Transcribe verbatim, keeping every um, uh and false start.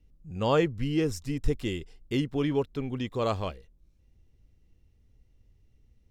নয় বিএসডি থেকে এই পরিবর্তনগুলি করা হয়